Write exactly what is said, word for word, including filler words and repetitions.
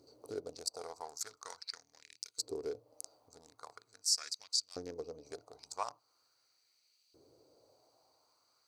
który będzie sterował wielkością mojej tekstury wynikowej. Więc size maksymalnie może mieć wielkość dwa.